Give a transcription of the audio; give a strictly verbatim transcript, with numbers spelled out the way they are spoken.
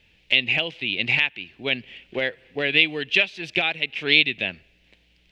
and healthy and happy, when where where they were just as God had created them.